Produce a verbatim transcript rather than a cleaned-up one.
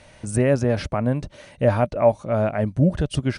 sehr, sehr spannend. Er hat auch äh, ein Buch dazu geschrieben,